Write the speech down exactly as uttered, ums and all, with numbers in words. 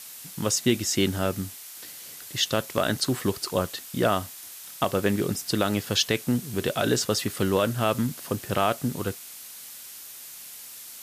was wir gesehen haben. Die Stadt war ein Zufluchtsort, ja, aber wenn wir uns zu lange verstecken, würde alles, was wir verloren haben, von Piraten oder